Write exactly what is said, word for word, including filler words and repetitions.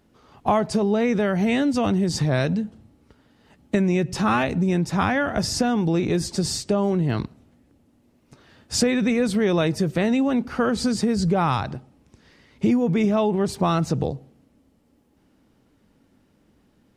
are to lay their hands on his head, and the entire, the entire assembly is to stone him. Say to the Israelites, if anyone curses his God, he will be held responsible.